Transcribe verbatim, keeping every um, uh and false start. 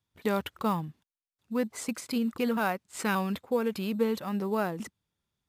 dot com with sixteen kilohertz sound quality built on the world's